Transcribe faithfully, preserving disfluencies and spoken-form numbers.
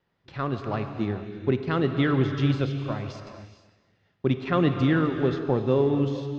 Count his life dear. What he counted dear was Jesus Christ. What he counted dear was for those